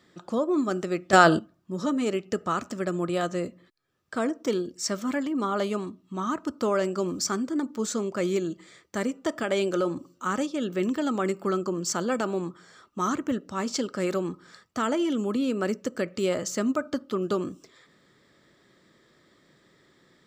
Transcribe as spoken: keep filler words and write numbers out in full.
கோபம் வந்துவிட்டால் முகமேறிட்டு பார்த்துவிட முடியாது. கழுத்தில் செவ்வரளி மாலையும் மார்பு தோளெங்கும் சந்தனம் பூசும் கையில் தரித்த கடையங்களும் அறையில் வெண்கல மணிக்குளங்கும் சல்லடமும் மார்பில் பாய்ச்சல் கயிறும் தலையில் முடியை மறித்து கட்டிய செம்பட்டு துண்டும்